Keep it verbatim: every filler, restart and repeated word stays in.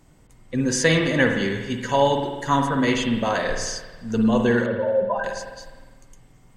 In the same interview, he called confirmation bias "the mother of all biases".